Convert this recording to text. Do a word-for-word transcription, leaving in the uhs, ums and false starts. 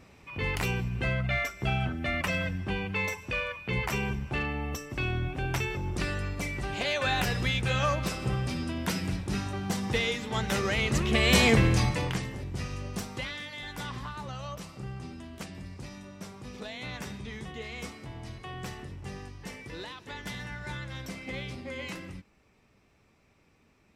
Hey, where did we go? Days when the rains came. Down in the hollow, playing a new game. Laughing and running, hey, hey.